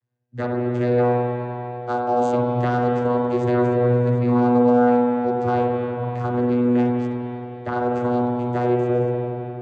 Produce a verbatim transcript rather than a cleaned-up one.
W K R. Appalachian Data Trump is therefore with you on the line. Hold tight. Commonly next. Data Trump indicted.